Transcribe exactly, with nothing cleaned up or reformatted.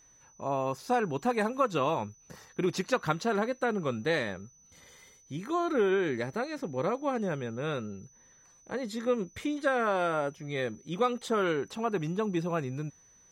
어, 수사를 못하게 한 거죠. 그리고 직접 감찰을 하겠다는 건데 이거를 야당에서 뭐라고 하냐면은 아니 지금 피의자 중에 이광철 청와대 민정비서관 있는